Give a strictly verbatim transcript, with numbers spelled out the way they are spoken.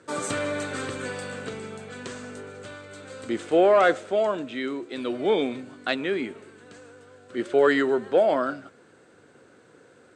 Before I formed you in the womb, I knew you. Before you were born,